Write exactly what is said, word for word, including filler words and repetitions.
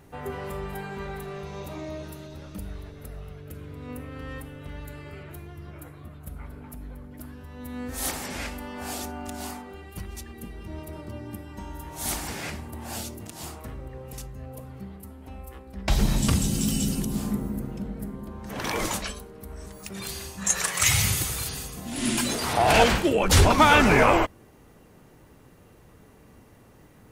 好过程不了。